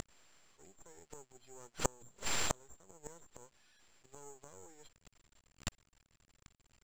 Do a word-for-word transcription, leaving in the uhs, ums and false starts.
i to jego obudziła troskę, ale samo miasto żałowało jeszcze